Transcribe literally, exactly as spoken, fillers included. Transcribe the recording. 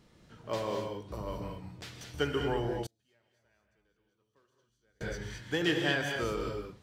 of um, Fender Rhodes. Then it has the